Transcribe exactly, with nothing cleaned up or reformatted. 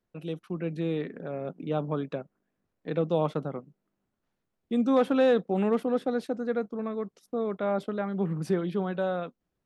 Left ফুটের যে আহ, ইয়া ভলিটা, এটাও তো অসাধারণ। কিন্তু আসলে পনেরো ষোলো সালের সাথে যেটা তুলনা করতেছো, ওটা আসলে আমি বলবো যে ওই সময়টা